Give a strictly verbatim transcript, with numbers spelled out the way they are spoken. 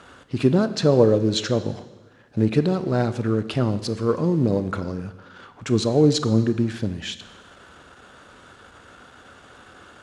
He could not tell her of his trouble, and he could not laugh at her accounts of her own melancholia, which was always going to be finished.